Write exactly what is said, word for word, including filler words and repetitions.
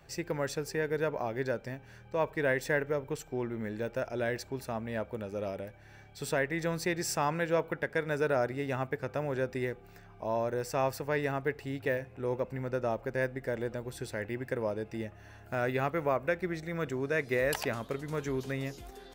इसी कमर्शियल से अगर जब आगे जाते हैं तो आपकी राइट साइड पे आपको स्कूल भी मिल जाता है। अलाइड स्कूल सामने ही आपको नज़र आ रहा है। सोसाइटी जो सी है जी सामने जो आपको टक्कर नज़र आ रही है यहाँ पे ख़त्म हो जाती है। और साफ़ सफाई यहाँ पे ठीक है, लोग अपनी मदद आपके तहत भी कर लेते हैं, कुछ सोसाइटी भी करवा देती है। यहाँ पे वापडा की बिजली मौजूद है, गैस यहाँ पर भी मौजूद नहीं है।